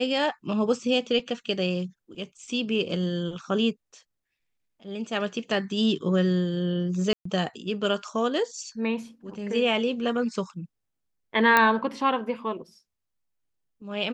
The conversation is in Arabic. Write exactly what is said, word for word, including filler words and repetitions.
حاجة، ما هو بص هي تركة في كده، يا يا تسيبي الخليط اللي انت عملتيه بتاع الدقيق والزبدة يبرد خالص، ماشي، وتنزلي اوكي. عليه بلبن سخن. انا ما كنتش اعرف دي خالص. ما هي